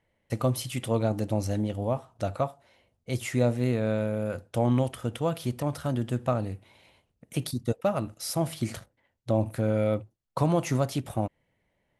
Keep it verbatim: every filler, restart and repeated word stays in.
C'est comme si tu te regardais dans un miroir, d'accord? Et tu avais euh, ton autre toi qui était en train de te parler et qui te parle sans filtre. Donc, euh, comment tu vas t'y prendre?